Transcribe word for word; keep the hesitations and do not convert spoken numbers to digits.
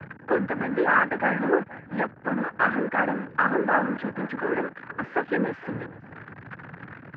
కొంతమంది ఆటగాళ్లు మొత్తం అహంకారం అహంభావం చూపించుకోవడం అసహ్యమేస్తుంది.